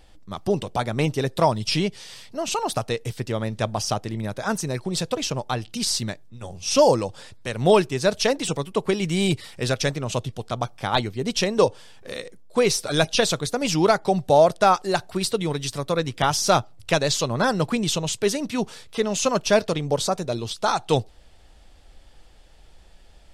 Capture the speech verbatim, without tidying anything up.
ma appunto pagamenti elettronici, non sono state effettivamente abbassate, eliminate, anzi in alcuni settori sono altissime, non solo, per molti esercenti, soprattutto quelli di esercenti, non so, tipo tabaccaio, via dicendo, eh, questo, l'accesso a questa misura comporta l'acquisto di un registratore di cassa che adesso non hanno, quindi sono spese in più che non sono certo rimborsate dallo Stato.